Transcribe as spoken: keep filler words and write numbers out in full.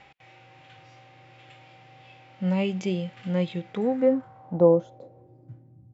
найди на ютубе дождь